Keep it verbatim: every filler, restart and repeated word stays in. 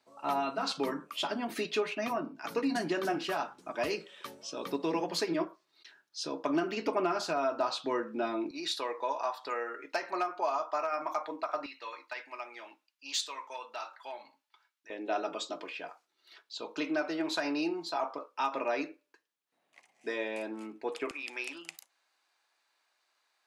uh, dashboard, saan yung features na yun? Actually, nandyan lang siya. Okay? So, tuturo ko po sa inyo. So, pag nandito ka na sa dashboard ng e-store ko, after, i-type mo lang po ah, para makapunta ka dito, i-type mo lang yung e store co dot com. Then, lalabas na po siya. So, click natin yung sign in sa upper, upper right. Then, put your email.